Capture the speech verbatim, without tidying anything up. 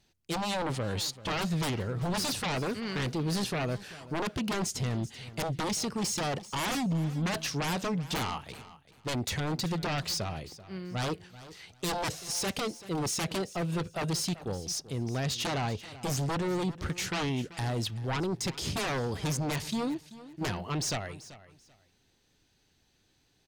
in the universe, Darth Vader, who was his father, mm. granted was his father, went up against him and basically said, I would much rather die than turn to the dark side, mm. right? In the second, in the second of the of the sequels, in Last Jedi, is literally portrayed as wanting to kill his nephew. No, I'm sorry.